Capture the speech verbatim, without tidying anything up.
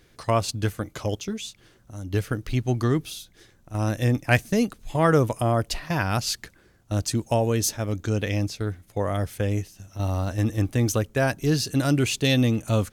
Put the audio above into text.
across different cultures, uh, different people groups. Uh, and I think part of our task uh, to always have a good answer for our faith uh, and, and things like that is an understanding of